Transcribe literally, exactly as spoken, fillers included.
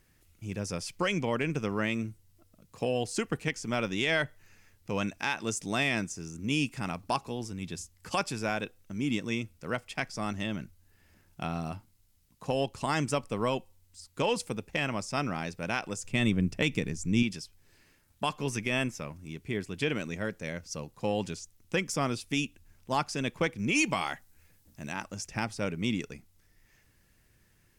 He does a springboard into the ring. Cole super kicks him out of the air. But when Atlas lands, his knee kind of buckles and he just clutches at it immediately. The ref checks on him and uh, Cole climbs up the rope, goes for the Panama Sunrise, but Atlas can't even take it. His knee just buckles again, so he appears legitimately hurt there. So Cole just thinks on his feet, locks in a quick knee bar, and Atlas taps out immediately.